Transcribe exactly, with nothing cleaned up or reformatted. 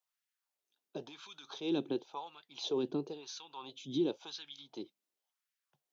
À défaut de créer la plateforme, il serait intéressant d'en étudier la faisabilité.